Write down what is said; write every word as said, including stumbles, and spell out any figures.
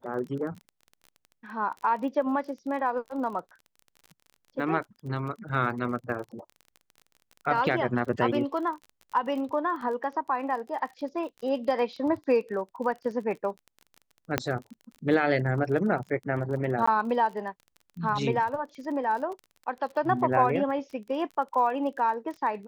डाल दिया। हाँ, आधी चम्मच इसमें डालो नमक। ठीक है। नमक, नमक, हाँ नमक डाल दिया। अब डाल क्या दिया। करना है अब बताइए। इनको ना अब इनको ना हल्का सा पानी डाल के अच्छे से एक डायरेक्शन में फेंट लो, खूब अच्छे से फेंटो। अच्छा, मिला लेना है मतलब ना, फेंटना मतलब मिला। हाँ, मिला देना। हाँ, जी, मिला लो, अच्छे से मिला लो। और तब तक ना मिला पकौड़ी लिया। हमारी सिक गई है, पकौड़ी निकाल के साइड